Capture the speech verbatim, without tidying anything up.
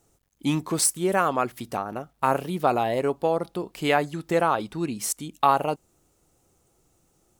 In costiera amalfitana arriva l'aeroporto che aiuterà i turisti a raggiungere